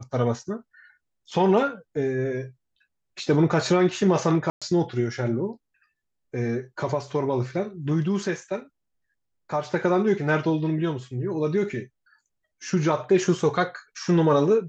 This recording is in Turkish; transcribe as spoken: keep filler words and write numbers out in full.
at arabasına. Sonra e, işte bunu kaçıran kişi masanın karşısına oturuyor Sherlock. E, kafası torbalı falan. Duyduğu sesten karşıdaki adam diyor ki nerede olduğunu biliyor musun diyor. O da diyor ki şu cadde, şu sokak, şu numaralı